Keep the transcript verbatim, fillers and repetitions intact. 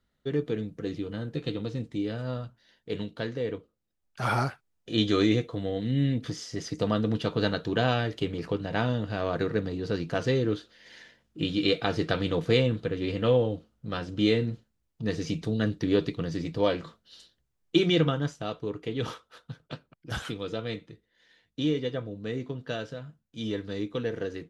pero, pero impresionante que yo me sentía en un caldero. Ajá. Y yo dije como, "Mm, pues estoy tomando mucha cosa natural, que miel con naranja, varios remedios así caseros y, y acetaminofén, pero yo dije, no, más bien necesito un antibiótico, necesito algo. Y mi hermana estaba peor que yo, lastimosamente. Y ella llamó a un médico en casa y el médico le recetó